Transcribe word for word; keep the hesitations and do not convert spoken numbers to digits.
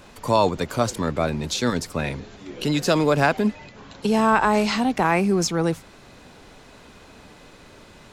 Call with a customer about an insurance claim. Can you tell me what happened? Yeah, I had a guy who was really